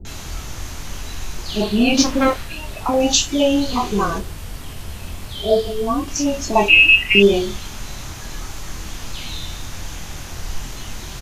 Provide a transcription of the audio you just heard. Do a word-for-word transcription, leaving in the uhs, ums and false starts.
The beautiful pink orange flame of light overlighted by the